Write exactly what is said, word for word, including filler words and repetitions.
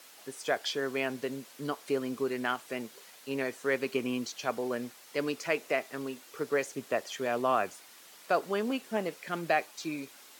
the structure around the not feeling good enough and, you know, forever getting into trouble. And then we take that and we progress with that through our lives. But when we kind of come back to